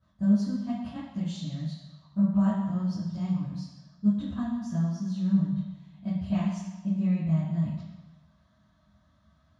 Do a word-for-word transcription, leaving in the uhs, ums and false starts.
Those who had kept their shares, or bought those of Danglars, looked upon themselves as ruined, and passed a very bad night.